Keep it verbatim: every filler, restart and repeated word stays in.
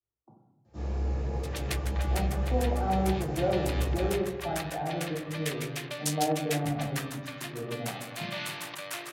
And four hours of rowing, Joseph climbed out of the canoe and lay down on the beach for the night.